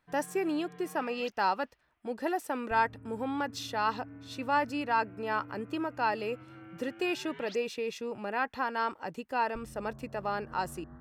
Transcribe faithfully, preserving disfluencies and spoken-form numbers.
तस्य नियुक्तिसमये तावत्, मुघलसम्राट् मुहम्मद् शाह्, शिवाजीराज्ञा अन्तिमकाले धृतेषु प्रदेशेषु मराठानाम् अधिकारं समर्थितवान् आसीत्।